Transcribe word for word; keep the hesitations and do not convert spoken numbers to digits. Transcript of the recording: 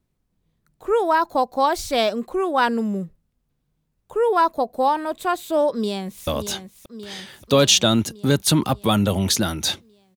Kuruwa kɔkɔɔ hyɛ nkuruwa no mu. Kuruwa kɔkɔɔ no to so miɛnsa. Deutschland wird zum Abwanderungsland.